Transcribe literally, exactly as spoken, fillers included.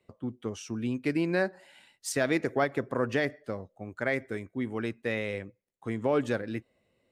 soprattutto su LinkedIn. Se avete qualche progetto concreto in cui volete coinvolgere le